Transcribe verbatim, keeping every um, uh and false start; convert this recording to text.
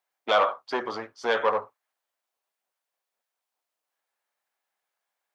Claro, sí, pues sí, estoy de acuerdo.